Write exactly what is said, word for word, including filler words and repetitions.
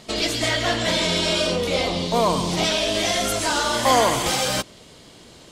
Just never make it. Uh.